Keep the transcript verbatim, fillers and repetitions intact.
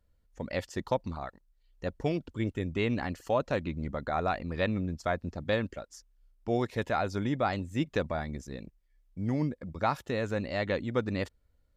vom F C Kopenhagen. Der Punkt bringt den Dänen einen Vorteil gegenüber Gala im Rennen um den zweiten Tabellenplatz. Borek hätte also lieber einen Sieg der Bayern gesehen. Nun brachte er seinen Ärger über den F C